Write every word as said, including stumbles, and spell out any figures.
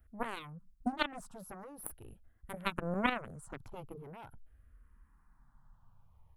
Well, now Mister Zaluski and how the Marys have taken him up.